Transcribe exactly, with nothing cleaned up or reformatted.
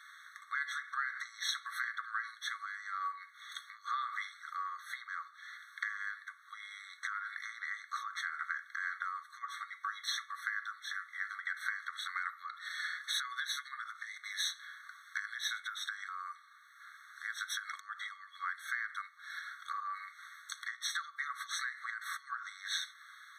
We actually bred the Super Phantom ring to a um, Mojave uh, female, and we got an eight A clutch out of it. And uh, of course, when you breed Super Phantoms, you're, you're going to get Phantoms no matter what. So this is one of the babies, and this is just a, uh, I guess it's a Nord Dealer line Phantom. Um, it's still a beautiful snake. We had four of these.